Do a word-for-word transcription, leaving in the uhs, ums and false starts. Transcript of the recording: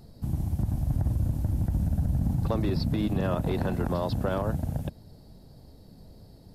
Columbia speed now eight hundred miles per hour.